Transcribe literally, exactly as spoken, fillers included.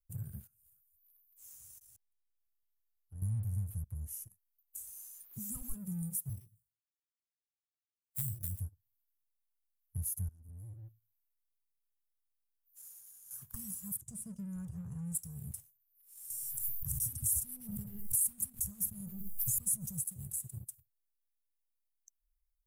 Rien de rien capuche. Yo one do this thing. Hey, wake up. You're still having it. I have to figure out how Alice died. I keep explaining, but something tells me it wasn't just an accident.